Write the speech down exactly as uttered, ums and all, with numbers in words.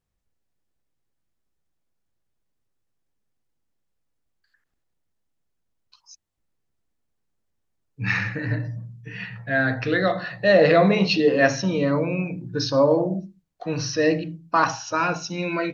É, que legal. É, realmente, é assim, é um, o pessoal consegue passar assim uma